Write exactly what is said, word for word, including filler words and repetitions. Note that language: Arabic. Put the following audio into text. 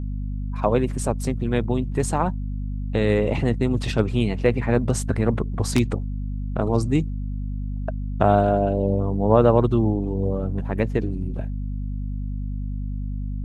حوالي تسعة وتسعين في المية بوينت تسعة. آه، احنا الاتنين متشابهين، هتلاقي في حاجات بس تغييرات بسيطة. فاهم قصدي؟ فالموضوع ده برضو من الحاجات